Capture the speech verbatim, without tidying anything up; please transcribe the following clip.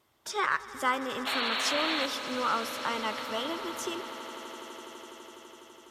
Seine Informationen nicht nur aus einer Quelle beziehen?